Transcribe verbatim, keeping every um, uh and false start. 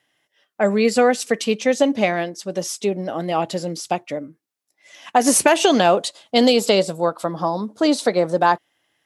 a resource for teachers and parents with a student on the autism spectrum. As a special note, in these days of work from home, please forgive the back